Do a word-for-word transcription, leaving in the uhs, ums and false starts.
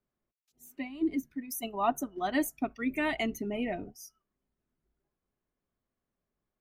Spain is producing lots of lettuce, paprika, and tomatoes.